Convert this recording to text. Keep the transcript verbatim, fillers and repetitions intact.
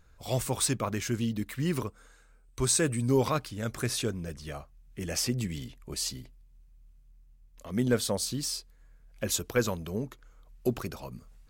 renforcé par des chevilles de cuivre, possède une aura qui impressionne Nadia et la séduit aussi. En mille neuf cent six, elle se présente donc au Prix de Rome.